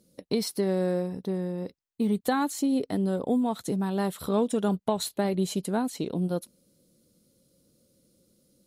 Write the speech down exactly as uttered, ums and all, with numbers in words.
is de, de irritatie en de onmacht in mijn lijf groter dan past bij die situatie. Omdat